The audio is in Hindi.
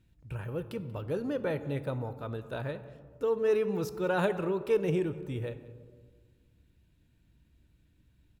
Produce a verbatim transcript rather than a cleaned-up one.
ड्राइवर के बगल में बैठने का मौका मिलता है तो मेरी मुस्कुराहट रोके नहीं रुकती है।